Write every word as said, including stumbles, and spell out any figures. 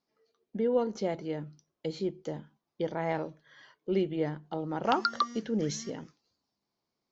Viu a Algèria, Egipte, Israel, Líbia, el Marroc i Tunísia.